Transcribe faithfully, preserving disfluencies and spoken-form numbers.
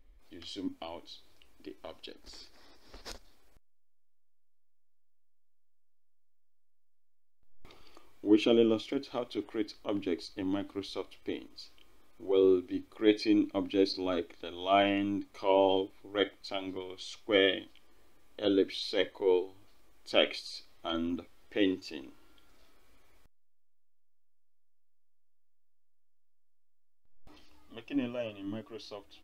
you zoom out the objects. We shall illustrate how to create objects in Microsoft Paint. We'll be creating objects like the line, curve, rectangle, square, ellipse, circle, text, and painting. Making a line in Microsoft